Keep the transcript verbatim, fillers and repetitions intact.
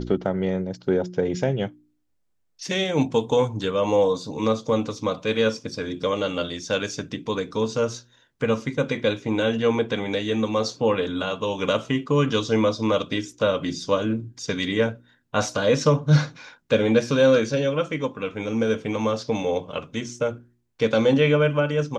tú también estudiaste diseño. Sí, un poco. Llevamos unas cuantas materias que se dedicaban a analizar ese tipo de cosas, pero fíjate que al final yo me terminé yendo más por el lado gráfico. Yo soy más un artista visual, se diría. Hasta eso. Terminé estudiando diseño gráfico, pero al final me defino más como artista, que también llegué a ver varias